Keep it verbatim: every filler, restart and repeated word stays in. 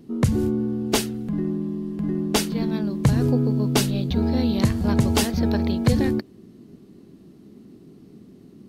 Jangan lupa kuku-kukunya juga ya, lakukan seperti gerakan